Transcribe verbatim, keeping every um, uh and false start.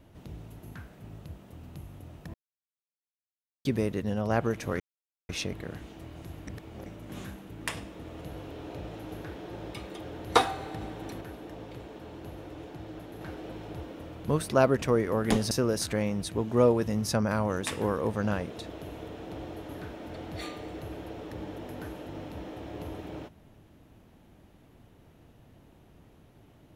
Incubated in a laboratory shaker. Most laboratory organisms, Bacillus strains, will grow within some hours or overnight.